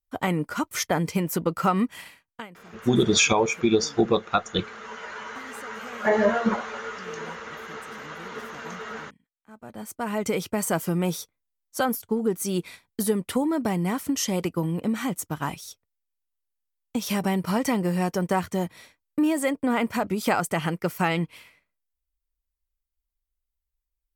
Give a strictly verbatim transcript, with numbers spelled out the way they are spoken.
einen Kopfstand hinzubekommen. Bruder des Schauspielers Robert Patrick. Aber das behalte ich besser für mich. Sonst googelt sie Symptome bei Nervenschädigungen im Halsbereich. Ich habe ein Poltern gehört und dachte, mir sind nur ein paar Bücher aus der Hand gefallen.